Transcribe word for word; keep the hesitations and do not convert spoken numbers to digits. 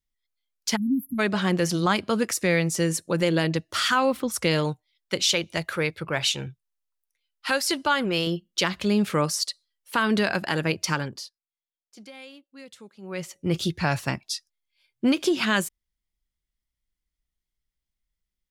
Tell the story behind those light bulb experiences where they learned a powerful skill that shaped their career progression. Hosted by me, Jacqueline Frost, founder of Elevate Talent. Today, we are talking with Nikki Perfect. Nikki has